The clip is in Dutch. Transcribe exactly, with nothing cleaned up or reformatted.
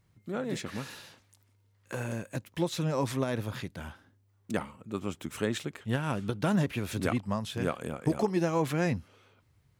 Ja, nee, zeg maar. Uh, het plotseling overlijden van Gita. Ja, dat was natuurlijk vreselijk. Ja, maar dan heb je verdriet, ja. man. Zeg. Ja, ja, Hoe ja. kom je daar overheen?